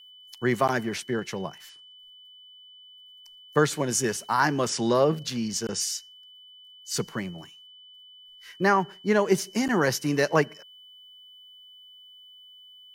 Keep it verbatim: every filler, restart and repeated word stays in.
revive your spiritual life. First one is this: I must love Jesus supremely. Now, you know, it's interesting that like